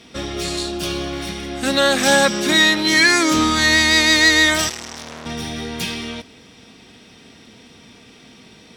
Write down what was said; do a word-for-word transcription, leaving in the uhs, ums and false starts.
and a happy new year.